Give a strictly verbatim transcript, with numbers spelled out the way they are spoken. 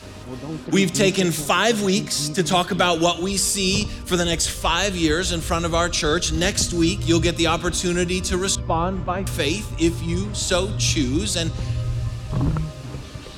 We've taken five weeks to talk about what we see for the next five years in front of our church. Next week, you'll get the opportunity to respond by faith if you so choose. And